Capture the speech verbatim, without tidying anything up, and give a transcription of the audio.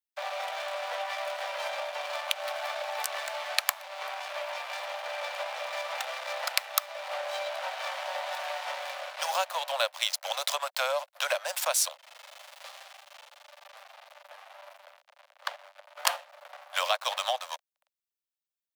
Nous raccordons la prise pour notre moteur de la même façon. Le raccordement de vos